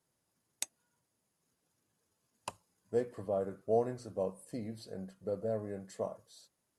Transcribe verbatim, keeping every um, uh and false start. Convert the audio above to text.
They provided warnings about thieves and barbarian tribes.